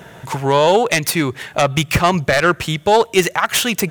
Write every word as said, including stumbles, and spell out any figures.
grow and to uh, become better people is actually to